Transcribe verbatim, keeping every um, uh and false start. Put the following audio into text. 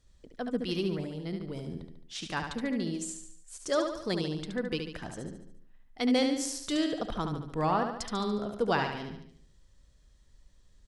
of the beating rain and wind, she got to her knees, still clinging to her big cousin, and then stood upon the broad tongue of the wagon.